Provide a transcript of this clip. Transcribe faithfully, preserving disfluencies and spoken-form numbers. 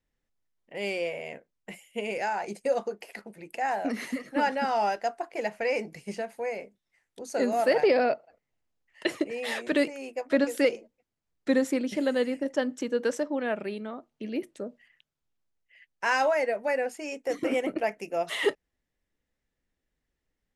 Eh, ay, Dios, qué complicado. No, no, capaz que la frente, ya fue. Uso ¿En gorra. serio? Y Pero, sí, capaz pero, que si, sí. pero si eliges la nariz de chanchito, te haces una rino y listo. Ah, bueno, bueno, sí, te, te vienes práctico.